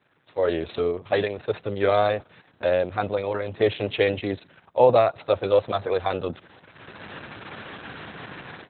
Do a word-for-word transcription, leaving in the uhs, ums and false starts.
for you. So hiding the system U I, um, handling orientation changes, all that stuff is automatically handled